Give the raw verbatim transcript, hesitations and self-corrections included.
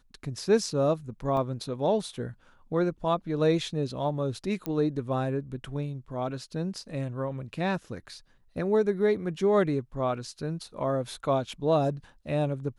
consists of the province of Ulster, where the population is almost equally divided between Protestants and Roman Catholics, and where the great majority of Protestants are of Scotch blood and of the